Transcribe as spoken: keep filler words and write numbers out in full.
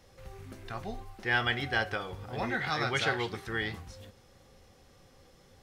Double? Damn, I need that though. I, I wonder need, how I that's I wish I rolled a three.